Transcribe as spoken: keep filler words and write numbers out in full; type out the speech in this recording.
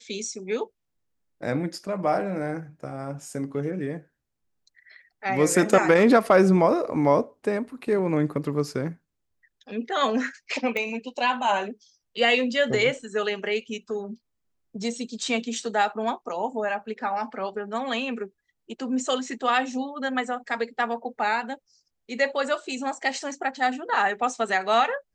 difícil, viu? É muito trabalho, né? Tá sendo correria. É, é Você verdade. também já faz mó, mó tempo que eu não encontro você. Então, também muito trabalho. E aí, um dia desses, eu lembrei que tu disse que tinha que estudar para uma prova, ou era aplicar uma prova, eu não lembro. E tu me solicitou ajuda, mas eu acabei que estava ocupada. E depois eu fiz umas questões para te ajudar. Eu posso fazer agora?